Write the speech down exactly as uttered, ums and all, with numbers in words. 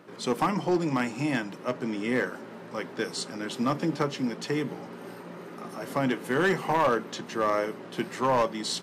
So if I'm holding my hand up in the air like this and there's nothing touching the table, I find it very hard to drive to draw these